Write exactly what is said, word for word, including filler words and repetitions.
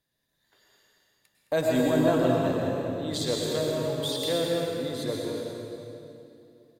Ad iwanaɣ yizerfan n umeskar n yizerfan.